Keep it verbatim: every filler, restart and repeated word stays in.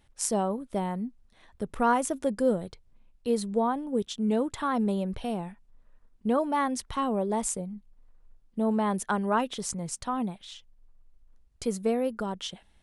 So, then, the prize of the good is one which no time may impair, no man's power lessen, no man's unrighteousness tarnish. 'Tis very godship.